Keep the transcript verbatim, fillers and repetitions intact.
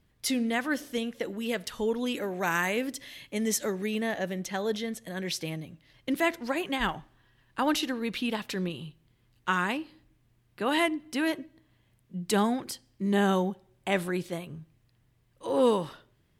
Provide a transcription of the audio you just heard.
to never think that we have totally arrived in this arena of intelligence and understanding. In fact, right now, I want you to repeat after me. I, go ahead, do it, don't know everything. Oh,